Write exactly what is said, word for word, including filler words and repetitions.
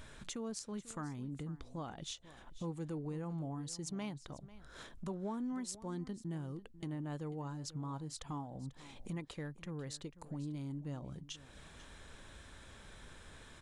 sumptuously framed in plush over the Widow Morris's mantel, the one resplendent note in an otherwise modest home in a characteristic Queen Anne village.